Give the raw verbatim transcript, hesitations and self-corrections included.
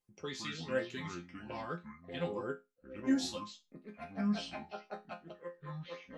Preseason rankings are, in a word, useless. Useless.